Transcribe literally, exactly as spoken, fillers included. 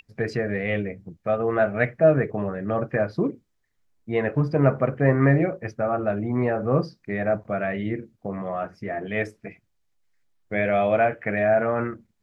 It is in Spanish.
especie de L, toda una recta de como de norte a sur. Y en, justo en la parte de en medio estaba la línea dos que era para ir como hacia el este. Pero ahora crearon